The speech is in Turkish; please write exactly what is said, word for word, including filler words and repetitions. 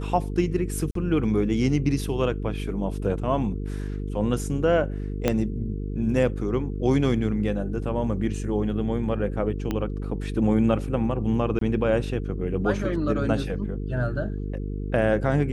haftayı direkt sıfırlıyorum, böyle yeni birisi olarak başlıyorum haftaya, tamam mı? Sonrasında yani ne yapıyorum? Oyun oynuyorum genelde, tamam mı? Bir sürü oynadığım oyun var. Rekabetçi olarak kapıştığım oyunlar falan var. Bunlar da beni bayağı şey yapıyor, böyle boş Hangi oyunlar vakitlerinden şey oynuyorsun yapıyor. genelde? Ee, kanka